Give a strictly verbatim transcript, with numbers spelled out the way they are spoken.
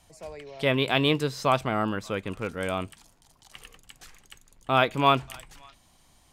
I saw where you were. Okay, I need, I need to slash my armor so I can put it right on. Alright, come on.